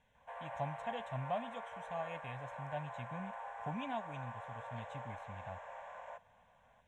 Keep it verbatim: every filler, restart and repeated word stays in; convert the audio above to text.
이 검찰의 전방위적 수사에 대해서 상당히 지금 고민하고 있는 것으로 전해지고 있습니다.